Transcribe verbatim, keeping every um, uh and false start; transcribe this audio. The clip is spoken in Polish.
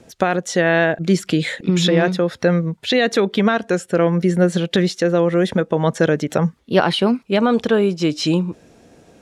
wsparcie bliskich i mhm. przyjaciół, w tym przyjaciółki Marty, z którą biznes rzeczywiście założyłyśmy, pomocy rodzicom. Joasiu? Ja mam troje dzieci.